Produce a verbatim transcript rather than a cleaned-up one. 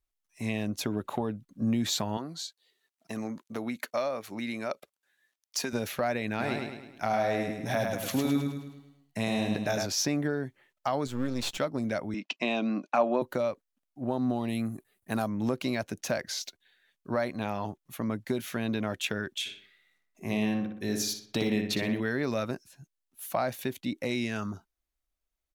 and to record new songs. And the week of leading up to the Friday night, I had the flu, and as a singer, I was really struggling that week. And I woke up one morning and I'm looking at the text right now from a good friend in our church, and it's dated January eleventh, five fifty a.m.